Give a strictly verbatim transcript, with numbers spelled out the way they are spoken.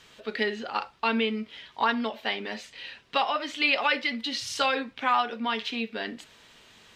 because I, I mean, I'm not famous. But obviously, I'm just so proud of my achievements.